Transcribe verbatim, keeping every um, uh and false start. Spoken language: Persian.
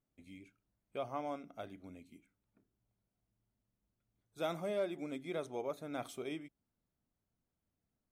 گیر یا همان علیبونگیر. زنهای علیبونگیر از بابت نقص و عیبی